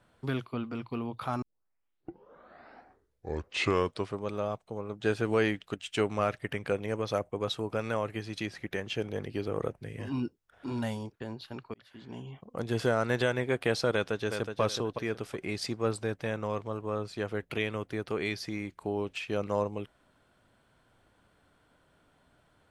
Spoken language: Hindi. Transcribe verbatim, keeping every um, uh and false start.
बिल्कुल बिल्कुल, वो खाना। अच्छा, तो फिर मतलब आपको मतलब जैसे वही कुछ जो मार्केटिंग करनी है, बस आपको बस वो करना है और किसी चीज़ की टेंशन लेने की ज़रूरत नहीं है। न- नहीं, टेंशन कोई चीज़ नहीं है। और जैसे आने जाने का कैसा रहता है, जैसे रहता बस जैसे होती है तो फिर एसी बस देते हैं नॉर्मल बस, या फिर ट्रेन होती है तो एसी कोच या नॉर्मल।